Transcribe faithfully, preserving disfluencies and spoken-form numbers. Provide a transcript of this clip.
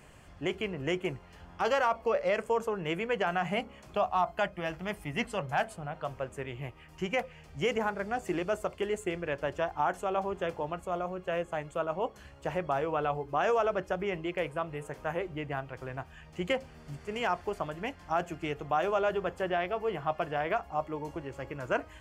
लेकिन लेकिन अगर आपको एयरफोर्स और नेवी में जाना है तो आपका ट्वेल्थ में फिजिक्स और मैथ्स होना कंपलसरी है, ठीक है। ये ध्यान रखना, सिलेबस सबके लिए सेम रहता है, चाहे आर्ट्स वाला हो, चाहे कॉमर्स वाला हो, चाहे साइंस वाला हो, चाहे बायो वाला हो। बायो वाला बच्चा भी एनडीए का एग्जाम दे सकता है, ये ध्यान रख लेना, ठीक है। जितनी आपको समझ में आ चुकी है, तो बायो वाला जो बच्चा जाएगा वो यहाँ पर जाएगा, आप लोगों को जैसा कि नज़र